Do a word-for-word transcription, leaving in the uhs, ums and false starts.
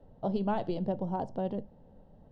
Well, he might be in Purple Hearts, but I don't